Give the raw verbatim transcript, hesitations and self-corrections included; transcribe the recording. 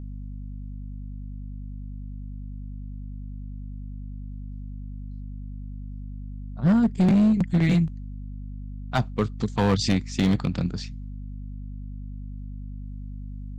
Ah, qué bien, qué bien. Ah, por tu favor, sí, sígueme contando, sí.